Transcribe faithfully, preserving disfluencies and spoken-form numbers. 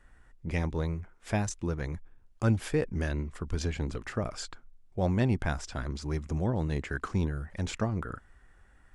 gambling, fast living, unfit men for positions of trust, while many pastimes leave the moral nature cleaner and stronger.